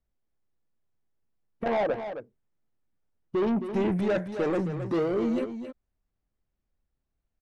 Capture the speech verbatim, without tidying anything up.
Cara, quem teve aquela ideia